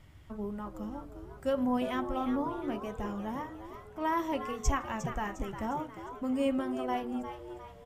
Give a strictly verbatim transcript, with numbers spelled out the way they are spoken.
bù nó có cơ môi áp lo nuốt mấy cái tàu đó lá hay cái chắc à cái tà thì có một người mang cái này